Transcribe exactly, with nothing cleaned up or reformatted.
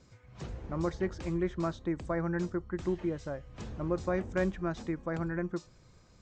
Number six, English Mastiff, five hundred fifty-two P S I. Number five, French Mastiff, five hundred fifty.